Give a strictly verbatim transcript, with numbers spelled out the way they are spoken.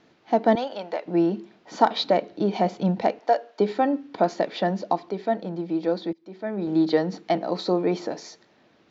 happening in that way such that it has impacted different perceptions of different individuals with different religions and also races.